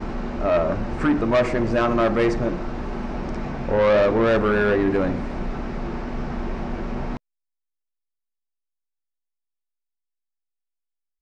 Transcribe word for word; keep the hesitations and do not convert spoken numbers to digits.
uh, fruit the mushrooms down in our basement, or uh, wherever area you're doing.